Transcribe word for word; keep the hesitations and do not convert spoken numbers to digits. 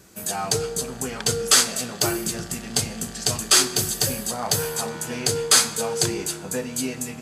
Now, for the way I represent, ain't nobody else did it, man. Just only two, this team raw. How we play it, niggas all say it. Or better yet, nigga.